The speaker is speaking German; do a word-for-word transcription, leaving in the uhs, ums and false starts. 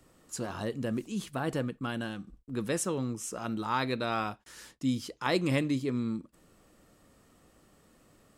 zu erhalten, damit ich weiter mit meiner Gewässerungsanlage da, die ich eigenhändig im